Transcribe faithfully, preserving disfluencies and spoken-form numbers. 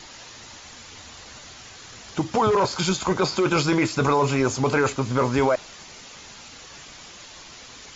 Тупой урод, скажи, сколько стоит ежемесячное приложение, смотрел, что ты разбиваешь.